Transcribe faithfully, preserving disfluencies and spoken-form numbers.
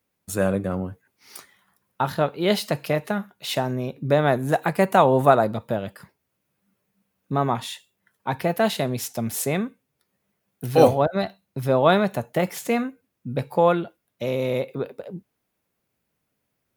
זה היה לגמרי. עכשיו, יש את הקטע שאני, באמת, זה הקטע האהוב עליי בפרק. ממש. הקטע שהם מסתמסים, ורואים, ורואים את הטקסטים בכל, אה,